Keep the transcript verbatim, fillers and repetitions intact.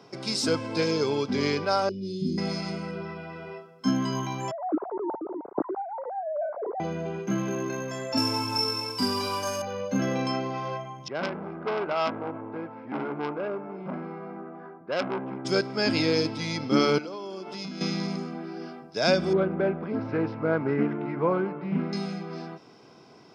Accepte o de nani. Tiens Nicolas, mon petit vieux, mon ami, d'abord tu veux te marier, dis-me l'on dit. D'abord une belle princesse, ma mère qui va le dire.